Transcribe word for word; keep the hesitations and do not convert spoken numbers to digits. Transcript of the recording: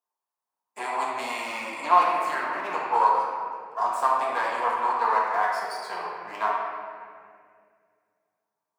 It would be, you know, like if you're reading a book on something that you have no direct access to, you're not